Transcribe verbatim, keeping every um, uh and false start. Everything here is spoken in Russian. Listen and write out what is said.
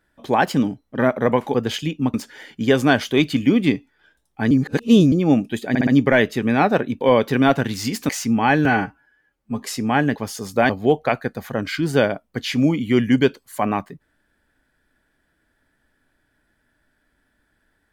платину, Робокоп подошли, и я знаю, что эти люди, они минимум, то есть они, они брали Терминатор, и о, Терминатор Resistance максимально, максимально воссоздание того, как эта франшиза, почему ее любят фанаты.